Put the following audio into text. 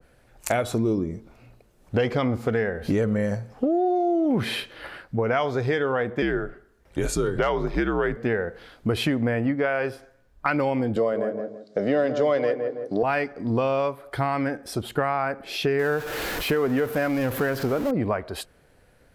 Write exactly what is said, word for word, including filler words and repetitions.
Absolutely. They coming for theirs. Yeah, man. Whoosh. Boy, that was a hitter right there. Yes, sir. That was a hitter right there. But shoot, man, you guys, I know I'm enjoying it. If you're enjoying it, like, love, comment, subscribe, share, share with your family and friends, because I know you like this.